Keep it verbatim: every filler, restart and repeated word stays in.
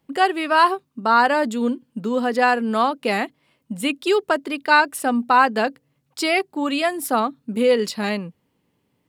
हुनकर विवाह बारह जून दू हजार नओ केँ जीक्यू पत्रिकाक सम्पादक चे कुरियनसँ भेल छनि।